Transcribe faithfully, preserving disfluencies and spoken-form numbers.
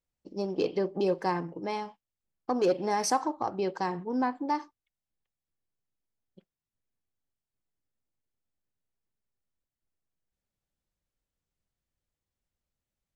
nhận biết được biểu cảm của mèo. Không biết là sóc không có biểu cảm khuôn mặt không ta?